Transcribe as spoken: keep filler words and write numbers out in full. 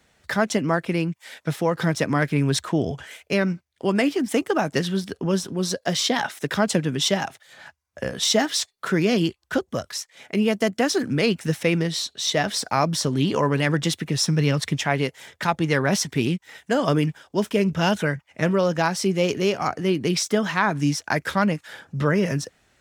content marketing before content marketing was cool. And what made him think about this was was was a chef, the concept of a chef. Uh, chefs create cookbooks, and yet that doesn't make the famous chefs obsolete or whatever just because somebody else can try to copy their recipe. No, I mean Wolfgang Puck or Emeril Lagasse, they they are they they still have these iconic brands.